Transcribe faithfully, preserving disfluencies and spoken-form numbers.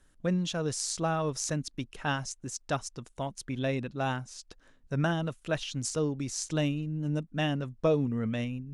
When shall this slough of sense be cast, this dust of thoughts be laid at last, the man of flesh and soul be slain, and the man of bone remain?